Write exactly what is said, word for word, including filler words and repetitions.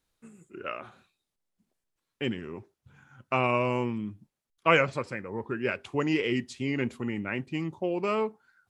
Yeah. Anywho. Um, oh, yeah, that's what I was saying, though, real quick. Yeah, twenty eighteen and twenty nineteen Cole, though,